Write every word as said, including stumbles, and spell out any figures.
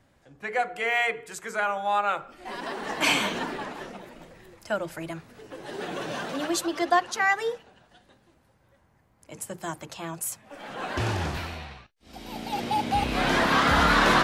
And pick up Gabe, just because I don't wanna. Total freedom. Can you wish me good luck, Charlie? It's the thought that counts.